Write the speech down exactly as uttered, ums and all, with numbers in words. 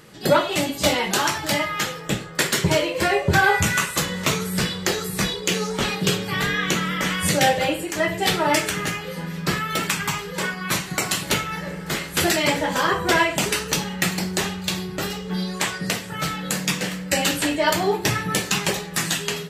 Rocking chair uplift, petticoat pumps, slow basic left and right, Samantha half right, fancy double,